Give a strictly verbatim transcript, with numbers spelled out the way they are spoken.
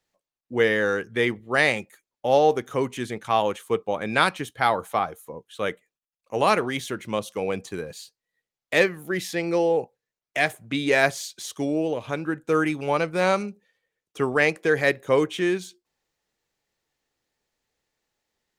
where they rank all the coaches in college football, and not just Power Five, folks. Like, a lot of research must go into this. Every single F B S school, one hundred thirty-one of them, to rank their head coaches.